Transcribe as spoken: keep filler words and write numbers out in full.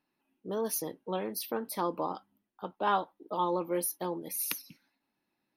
Millicent learns from Talbot about Oliver's illness.